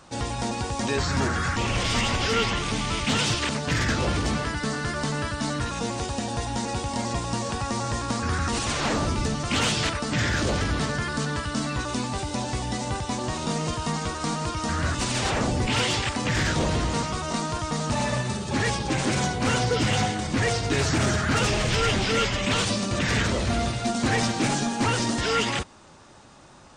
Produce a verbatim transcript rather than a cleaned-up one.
This move.